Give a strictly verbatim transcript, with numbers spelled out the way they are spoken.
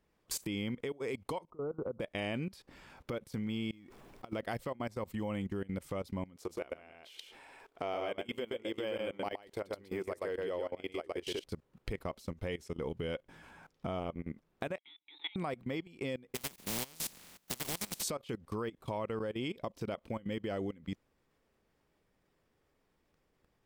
Steam. It it got good at the end, but to me, like I felt myself yawning during the first moments of that match. Uh, and even even, even Mike turned to me, he was like, like "Yo, I need like this shit to pick up some pace a little bit." Um, and then, like maybe in such a great card already up to that point, maybe I wouldn't be